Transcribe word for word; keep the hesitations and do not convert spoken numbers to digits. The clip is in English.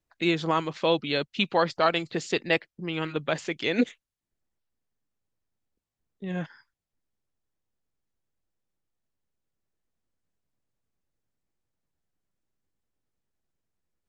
the Islamophobia. People are starting to sit next to me on the bus again. Yeah.